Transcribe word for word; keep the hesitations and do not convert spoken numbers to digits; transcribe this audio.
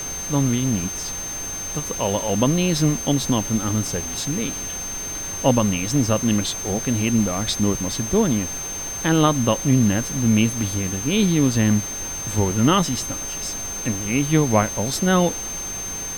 dan weer niet dat alle Albanezen ontsnapten aan het Servische leger. Albanezen zaten immers ook in hedendaags Noord-Macedonië. En laat dat nu net de meest begeerde regio zijn voor de nazistaatjes. Een regio waar al snel